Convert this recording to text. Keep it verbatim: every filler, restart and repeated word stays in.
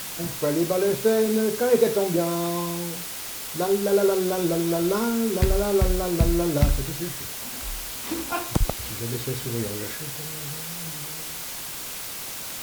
On fait les balles saines quand les têtes sont bien. La la la la la la la la la la la la la la la la. C'est tout de suite. Je vais laisser sourire le chien.